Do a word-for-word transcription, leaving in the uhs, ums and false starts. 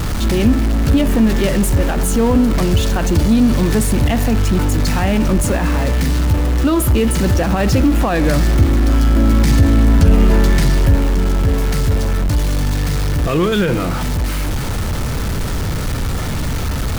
stehen. Hier findet ihr Inspirationen und Strategien, um Wissen effektiv zu teilen und zu erhalten. Los geht's mit der heutigen Folge. Hallo Elena.